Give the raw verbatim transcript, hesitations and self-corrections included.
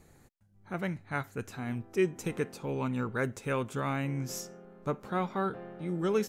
Having half the time did take a toll on your red tail drawings, but Prowheart, you really